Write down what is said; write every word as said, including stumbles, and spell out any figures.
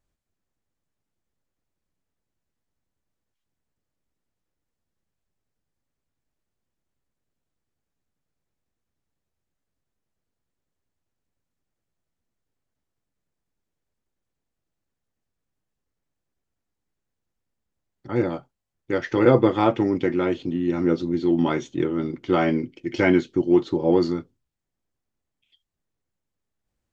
Ah ja. Ja, Steuerberatung und dergleichen, die haben ja sowieso meist ihren kleinen, ihr kleines Büro zu Hause.